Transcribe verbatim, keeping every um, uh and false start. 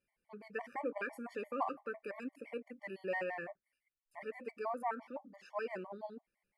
بيدخلوا بالعكس انا شايفاها اكتر كمان في حته ال عرفت الجواز عن حب شويه، ان هم